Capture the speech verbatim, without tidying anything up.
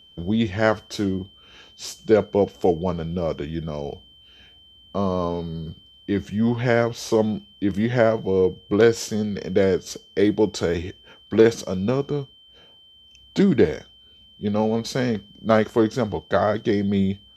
we have to step up for one another, you know. Um, if you have some, if you have a blessing that's able to bless another, do that. You know what I'm saying? Like, for example, God gave me